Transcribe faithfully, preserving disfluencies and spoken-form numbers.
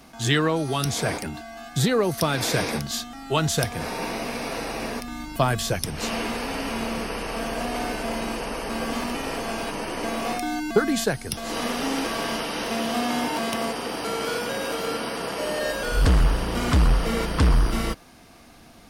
Zero, one second. Zero, five seconds. One second. Five seconds. Thirty seconds.